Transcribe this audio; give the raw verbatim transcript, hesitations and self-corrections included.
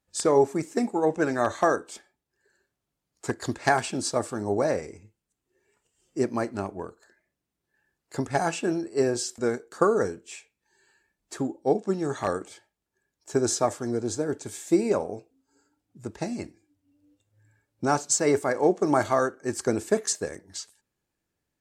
So if we think we're opening our heart to compassion suffering away, it might not work. Compassion is the courage to open your heart to the suffering that is there, to feel the pain. Not to say if I open my heart, it's going to fix things.